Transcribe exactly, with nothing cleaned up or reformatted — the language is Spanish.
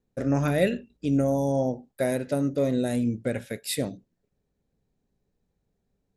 a él y no caer tanto en la imperfección.